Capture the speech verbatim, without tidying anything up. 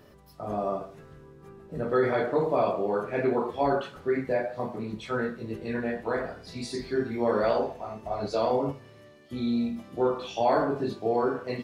uh, in a very high profile board, had to work hard to create that company and turn it into internet brands. He secured the U R L on, on his own. He worked hard with his board, and